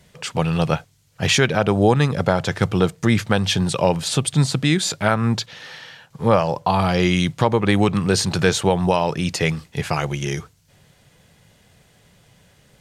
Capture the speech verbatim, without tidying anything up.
to one another. I should add a warning about a couple of brief mentions of substance abuse and, well, I probably wouldn't listen to this one while eating if I were you.